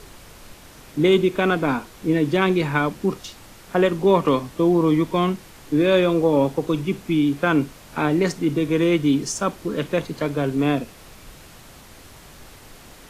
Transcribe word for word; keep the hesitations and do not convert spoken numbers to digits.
leydi Canada ina jangi ha ɓurti halet goto to wuro Yukon weeyo ngo koko jippi tan ha lesɗi degereji sappo e tati caggal mere